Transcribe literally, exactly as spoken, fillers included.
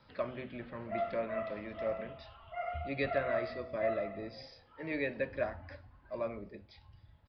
completely from BitTorrent or uTorrent, you get an I S O file like this, and you get the crack along with it.